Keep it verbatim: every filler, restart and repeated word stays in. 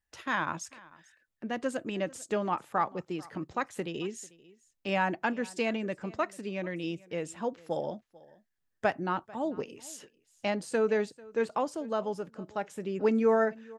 task. And that doesn't mean it's still not fraught with these complexities. And understanding the complexity underneath is helpful, but not always. And so there's there's also levels of complexity when you're